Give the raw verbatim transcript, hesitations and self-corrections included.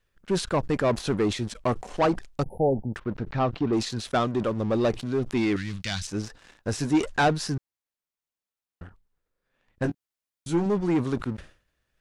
Spectroscopic observations are quite accordant with the calculations founded on the molecular theory of gases as to the absence of and presumably of liquid